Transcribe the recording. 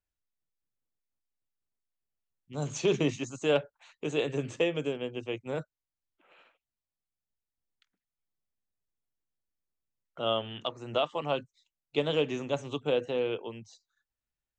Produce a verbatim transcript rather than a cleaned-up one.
Natürlich, es ist ja ist ja Entertainment im Endeffekt, ne? Ähm, abgesehen davon halt generell diesen ganzen Super R T L und